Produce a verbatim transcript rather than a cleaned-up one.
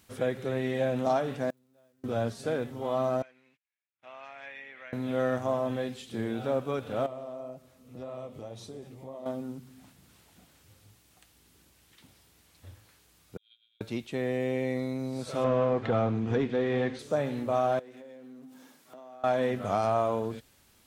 perfectly enlightened and blessed one. I render homage to the Buddha, the Blessed One. The teaching so completely explained by him, I bow